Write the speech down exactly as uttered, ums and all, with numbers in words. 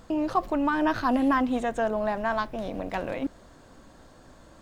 ขอบคุณมากนะคะนานๆทีจะเจอโรงแรมน่ารักอย่างนี้เหมือนกันเลย